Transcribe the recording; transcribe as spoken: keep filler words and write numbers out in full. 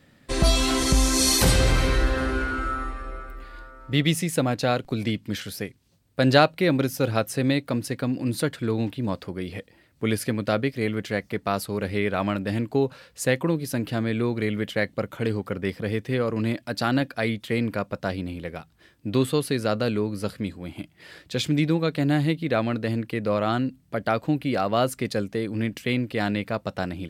BBC समाचार कुलदीप मिश्र से। पंजाब के अमृतसर हादसे में कम से कम उनसठ लोगों की मौत हो गई है। पुलिस के मुताबिक रेलवे ट्रैक के पास हो रहे रावण दहन को सैकड़ों की संख्या में लोग रेलवे ट्रैक पर खड़े होकर देख रहे थे और उन्हें अचानक आई ट्रेन का पता ही नहीं लगा। दो सौ से ज़्यादा लोग जख्मी हुए हैं। चश्मदीदों का कहना है कि रावण दहन के दौरान पटाखों की आवाज़ के चलते उन्हें ट्रेन के आने का पता नहीं